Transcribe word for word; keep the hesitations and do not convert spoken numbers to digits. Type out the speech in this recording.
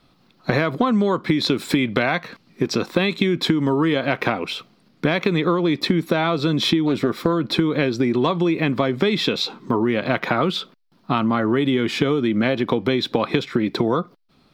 I have one more piece of feedback. It's a thank you to Maria Eckhouse. Back in the early two thousands, she was referred to as the lovely and vivacious Maria Eckhouse on my radio show, The Magical Baseball History Tour.